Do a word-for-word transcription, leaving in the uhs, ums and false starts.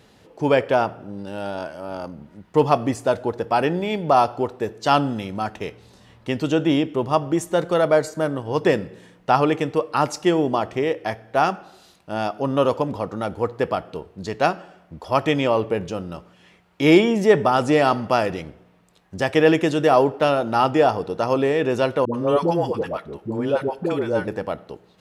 খুব একটা প্রভাব বিস্তার করতে পারেননি বা করতে চাননি মাঠে, কিন্তু যদি প্রভাব বিস্তার করা ব্যাটসম্যান হতেন তাহলে কিন্তু আজকেও মাঠে একটা অন্যরকম ঘটনা ঘটতে পারত, যেটা ঘটেনি অল্পের জন্য। এই যে বাজে আম্পায়ারিং, জাকির আলীকে যদি আউটটা না দেওয়া হতো তাহলে রেজাল্টটা অন্যরকম হতে পারতো, কুমিল্লার পক্ষেও রেজাল্ট দিতে পারতো।